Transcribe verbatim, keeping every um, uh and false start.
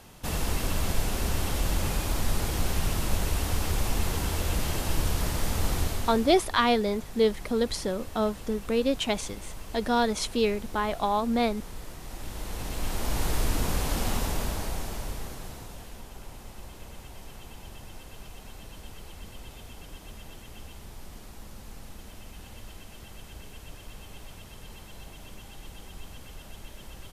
On this island lived Calypso of the braided tresses, a goddess feared by all men.